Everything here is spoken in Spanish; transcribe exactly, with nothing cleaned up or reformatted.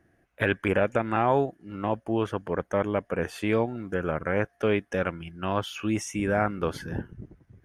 El pirata Nau no pudo soportar la presión del arresto y terminó suicidándose.